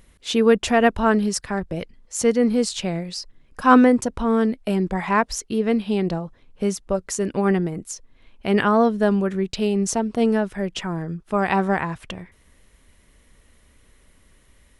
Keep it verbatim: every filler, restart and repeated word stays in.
She would tread upon his carpet, sit in his chairs, comment upon, and perhaps even handle his books and ornaments, and all of them would retain something of her charm forever after.